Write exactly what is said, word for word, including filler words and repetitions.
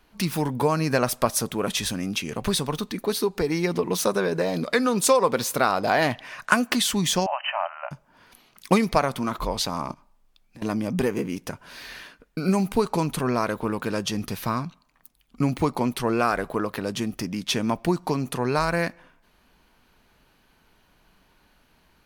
i furgoni della spazzatura ci sono in giro, poi soprattutto in questo periodo lo state vedendo, e non solo per strada, eh, anche sui social. Ho imparato una cosa nella mia breve vita: non puoi controllare quello che la gente fa, non puoi controllare quello che la gente dice, ma puoi controllare